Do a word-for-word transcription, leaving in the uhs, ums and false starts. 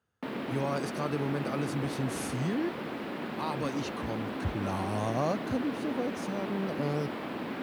Ja, ist grade im Moment alles 'n bisschen viel, aber ich komme klar, kann ich so weit sagen. Äh